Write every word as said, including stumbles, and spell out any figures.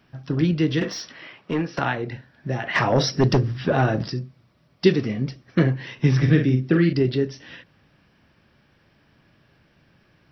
three digits inside that house. The div- uh, d- dividend is going to be three digits.